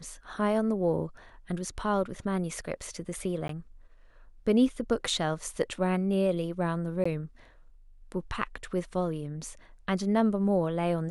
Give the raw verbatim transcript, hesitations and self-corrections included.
high on the wall and was piled with manuscripts to the ceiling. Beneath the bookshelves that ran nearly round the room were packed with volumes, and a number more lay on